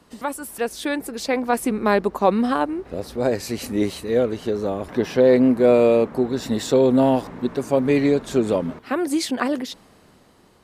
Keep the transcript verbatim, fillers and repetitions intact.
Was ist das schönste Geschenk, was Sie mal bekommen haben? Das weiß ich nicht, ehrlich gesagt. Geschenke äh, gucke ich nicht so nach, mit der Familie zusammen. Haben Sie schon alle Geschenke?